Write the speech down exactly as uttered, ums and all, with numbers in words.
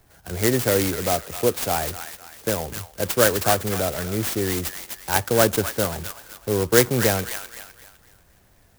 I'm here to tell you about The Flip Side, Film. That's right, we're talking about our new series, Acolytes of Film, where we're breaking down